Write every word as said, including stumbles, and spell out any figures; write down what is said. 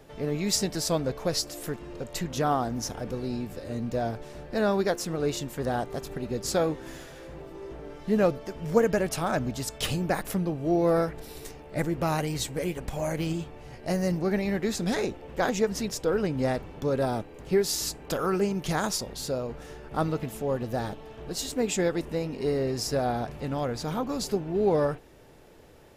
You know, you sent us on the quest for of two Johns, I believe, and uh, you know, we got some relation for that. That's pretty good. So, you know, th what a better time. We just came back from the war. Everybody's ready to party, and then we're gonna introduce them. Hey, guys, you haven't seen Sterling yet, but uh, here's Sterling Castle. So I'm looking forward to that. Let's just make sure everything is uh, in order. So how goes the war?